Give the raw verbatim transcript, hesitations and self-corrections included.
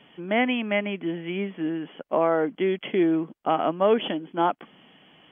Many, many diseases are due to uh, emotions, not